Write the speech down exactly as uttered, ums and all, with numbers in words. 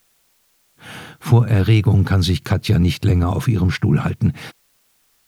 Vor Erregung kann sich Katja nicht länger auf ihrem Stuhl halten.